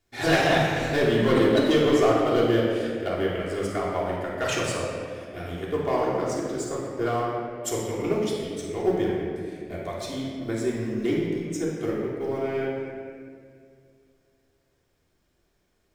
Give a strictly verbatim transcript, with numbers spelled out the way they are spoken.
Výborně, taky jako základem je právě brazilská pálenka cachaça. Je to pálenka, si představ, která co do množství, co do objemu, patří mezi nejvíce produkované